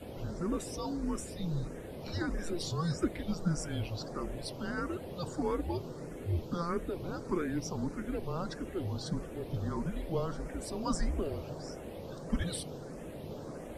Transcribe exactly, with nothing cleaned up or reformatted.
Elas são, assim, realizações daqueles desejos que estavam em espera, na forma dada, né, para essa outra gramática, para esse outro material de linguagem, que são as imagens. Por isso,